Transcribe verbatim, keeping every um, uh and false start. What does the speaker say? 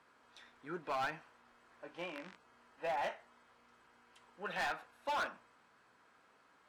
You would buy a game that would have fun.